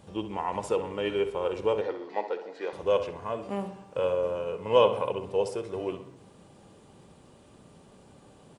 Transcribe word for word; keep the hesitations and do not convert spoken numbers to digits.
حدود مع مصر من ميله، فاجباري هالمنطقه يكون فيها خضار شي محل آه من وراء البحر الابيض المتوسط اللي هو